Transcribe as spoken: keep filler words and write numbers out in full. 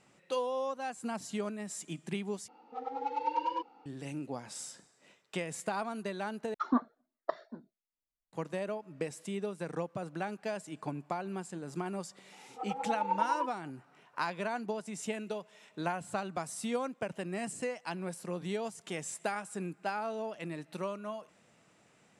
todas naciones y tribus y lenguas que estaban delante de Cordero, vestidos de ropas blancas y con palmas en las manos, y clamaban a gran voz diciendo: la salvación pertenece a nuestro Dios que está sentado en el trono